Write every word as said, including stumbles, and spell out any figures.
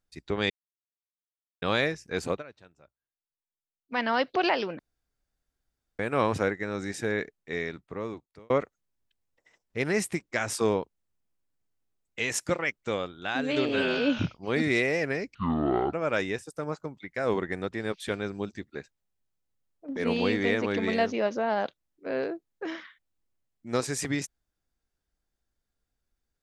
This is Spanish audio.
Si tú me dices no es, es otra chanza. Bueno, voy por la luna. Bueno, vamos a ver qué nos dice el productor. En este caso, es correcto, la luna. Sí. Muy bien, ¿eh? Qué bárbara. Y esto está más complicado porque no tiene opciones múltiples. Pero muy Sí, bien, pensé muy que me las bien. ibas a dar. Eh, No sé si viste